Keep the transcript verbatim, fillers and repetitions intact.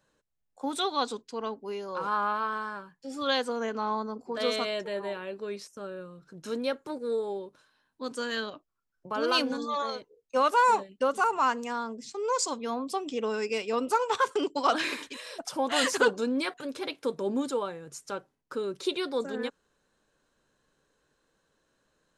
고조가 좋더라고요. 아. 주술회전에 나오는 고조 네네네, 사투로. 알고 있어요. 그 눈 예쁘고 맞아요. 눈이 무슨 말랐는데, 여자 네. 여자 마냥 속눈썹이 엄청 길어요. 이게 연장받은 것 같아. 저도 진짜 눈 예쁜 캐릭터 너무 좋아해요. 진짜 그 키류도 눈 예쁜